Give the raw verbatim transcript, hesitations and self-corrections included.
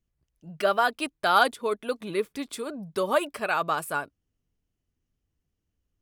گوا کہ تاج ہوٹلُک لفٹ چھ دۄہے خراب آسان۔